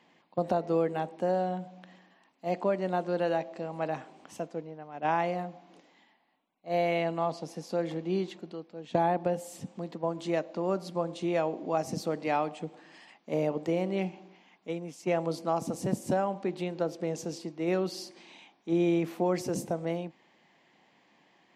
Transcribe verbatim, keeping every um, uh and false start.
contador Natan, é, coordenadora da Câmara Saturnina Maraia, é, o nosso assessor jurídico, doutor Jarbas. Muito bom dia a todos, bom dia ao, ao assessor de áudio, é, o Denner. Iniciamos nossa sessão pedindo as bênçãos de Deus e forças também